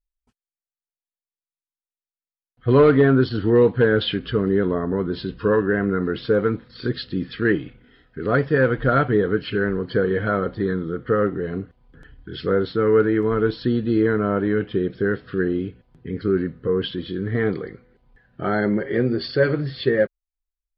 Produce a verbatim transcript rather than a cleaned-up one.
Hello again, this is World Pastor Tony Alamo. This is program number seven sixty-three. If you'd like to have a copy of it, Sharon will tell you how at the end of the program. Just let us know whether you want a C D or an audio tape. They're free, including postage and handling. I'm in the seventh chapter